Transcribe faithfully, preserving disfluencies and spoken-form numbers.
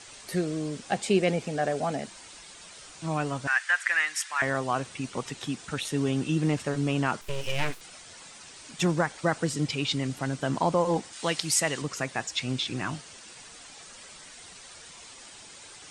to achieve anything that I wanted. Oh, I love that. That's going to inspire a lot of people to keep pursuing, even if there may not be direct representation in front of them. Although, like you said, it looks like that's changed you now.